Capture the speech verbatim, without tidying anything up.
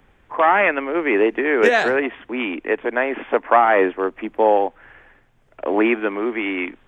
cry in the movie. They do. It's yeah. really sweet. It's a nice surprise where people leave the movie